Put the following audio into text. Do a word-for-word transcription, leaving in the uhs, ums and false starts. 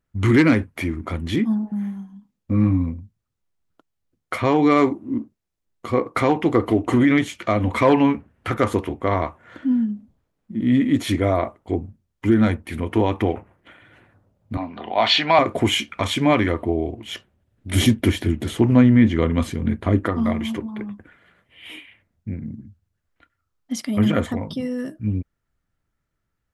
ぶれないっていう感じ。うん。うん。顔が、うか、顔とかこう首の位置、あの顔の高さとか、うん。い位置がこうぶれないっていうのと、あと、なんだろう、足回、腰、足回りがこう、しずしっとしてるって、そんなイメージがありますよね。体幹がある人って。ああ、うん。確かになんか卓あれじゃないですか。球、うん。